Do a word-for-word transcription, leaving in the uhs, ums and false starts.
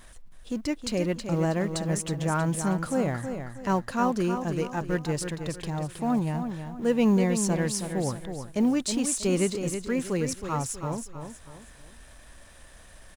He dictated a letter to Mister John Sinclair, alcalde of the Upper District of California, living near Sutter's Fort, in which he stated as briefly as possible